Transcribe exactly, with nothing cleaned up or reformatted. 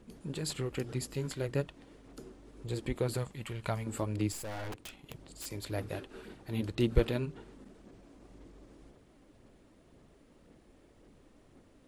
Just rotate these things like that, just because of it will coming from this side, it seems like that. And hit the tick button.